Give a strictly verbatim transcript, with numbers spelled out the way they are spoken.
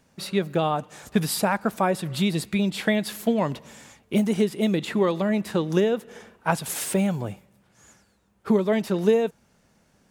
mercy of God through the sacrifice of Jesus, being transformed into his image, who are learning to live as a family, who are learning to live